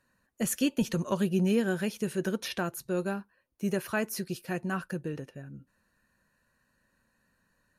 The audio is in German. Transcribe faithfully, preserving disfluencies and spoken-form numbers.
Es geht nicht um originäre Rechte für Drittstaatsbürger, die der Freizügigkeit nachgebildet werden.